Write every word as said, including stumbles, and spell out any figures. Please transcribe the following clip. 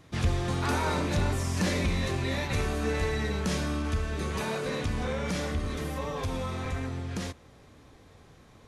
I'm not saying anything you haven't heard before.